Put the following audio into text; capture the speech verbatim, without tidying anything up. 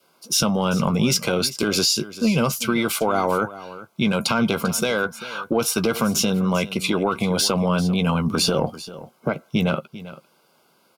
someone on the East Coast, there's a, you know, three or four hour, you know, time difference there. What's the difference in like if you're working with someone, you know, in Brazil, right? You know, you know,